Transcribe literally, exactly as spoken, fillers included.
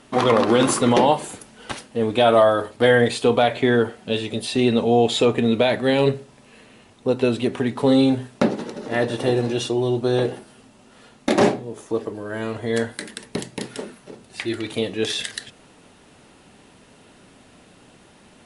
We're going to rinse them off. And we got our bearings still back here, as you can see, in the oil soaking in the background. Let those get pretty clean. Agitate them just a little bit. We'll flip them around here. See if we can't just